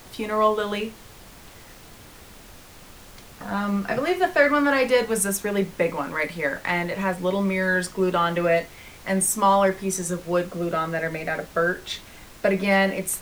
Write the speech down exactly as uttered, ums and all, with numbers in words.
Funeral Lily. Um, I believe the third one that I did was this really big one right here, and it has little mirrors glued onto it and smaller pieces of wood glued on that are made out of birch. But again, it's